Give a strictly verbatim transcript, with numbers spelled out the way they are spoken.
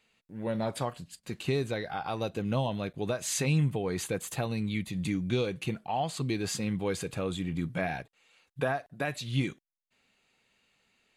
when I talk to, to kids, I, I let them know, I'm like, well, that same voice that's telling you to do good can also be the same voice that tells you to do bad. That that's you.